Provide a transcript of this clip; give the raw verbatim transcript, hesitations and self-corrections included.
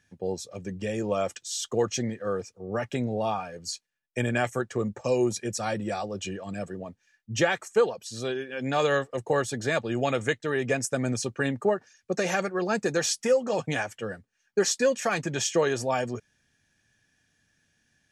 examples of the gay left scorching the earth, wrecking lives in an effort to impose its ideology on everyone. Jack Phillips is a, another, of course, example. He won a victory against them in the Supreme Court, but they haven't relented. They're still going after him. They're still trying to destroy his livelihood.